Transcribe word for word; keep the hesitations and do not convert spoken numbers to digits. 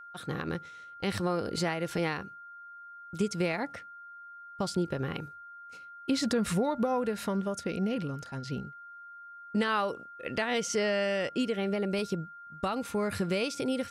namen. En gewoon zeiden van ja, dit werk past niet bij mij. Is het een voorbode van wat we in Nederland gaan zien? Nou, daar is uh, iedereen wel een beetje bang voor geweest in ieder